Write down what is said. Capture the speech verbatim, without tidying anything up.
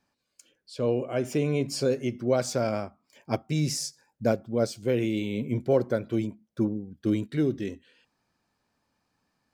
So I think it's a, it was a, a piece that was very important to in, to to include.